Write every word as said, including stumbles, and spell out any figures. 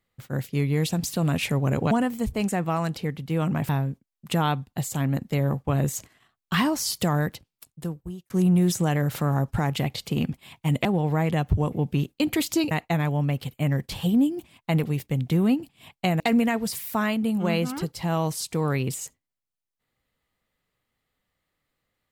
for a few years. I'm still not sure what it was. One of the things I volunteered to do on my uh, job assignment there was I'll start the weekly newsletter for our project team, and I will write up what will be interesting, and I will make it entertaining, and it we've been doing. And I mean, I was finding ways mm-hmm. to tell stories